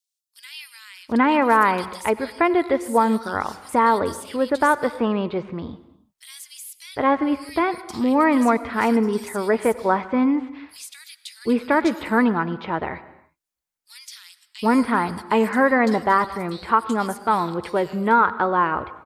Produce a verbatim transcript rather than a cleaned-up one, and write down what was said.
When I arrived, I befriended this one girl, Sally, who was about the same age as me. But as we spent more and more time in these horrific lessons, we started turning on each other. One time, I heard her in the bathroom talking on the phone, which was not allowed.